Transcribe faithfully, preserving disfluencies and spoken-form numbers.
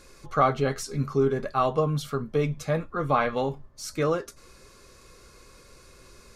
Projects included albums from Big Tent Revival, Skillet,